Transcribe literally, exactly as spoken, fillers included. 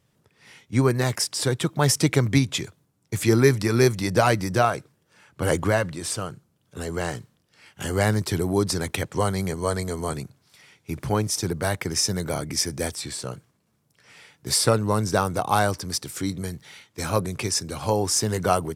You were next, so I took my stick and beat you. If you lived, you lived. You died, you died. But I grabbed your son, and I ran. I ran into the woods, and I kept running and running and running. He points to the back of the synagogue. He said, that's your son. The son runs down the aisle to Mister Friedman. They hug and kiss, and the whole synagogue were